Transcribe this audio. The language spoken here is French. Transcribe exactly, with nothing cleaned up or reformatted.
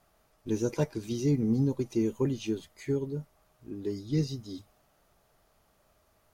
Les attaques visaient une minorité religieuse kurde, les Yézidis.